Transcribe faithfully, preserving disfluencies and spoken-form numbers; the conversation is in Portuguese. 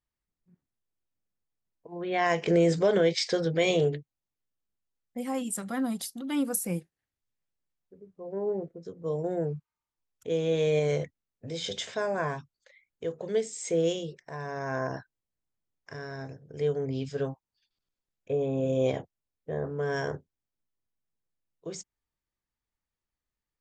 Oi, Agnes, boa noite, tudo bem? Oi, Raíssa, boa noite. Tudo bem, e você? Tudo bom, tudo bom. É, deixa eu te falar, eu comecei a, a ler um livro, é, chama O